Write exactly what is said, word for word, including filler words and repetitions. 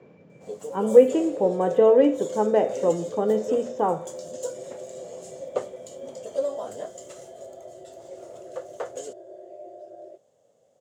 I'm waiting for Marjorie to come back from Connexis South.